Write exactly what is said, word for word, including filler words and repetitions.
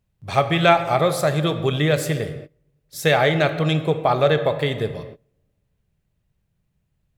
ଭାବିଲା ଆର ସାହିରୁ ବୁଲି ଆସିଲେ, ସେ ଆଈ ନାତୁଣୀଙ୍କୁ ପାଲରେ ପକେଇ ଦେବ ।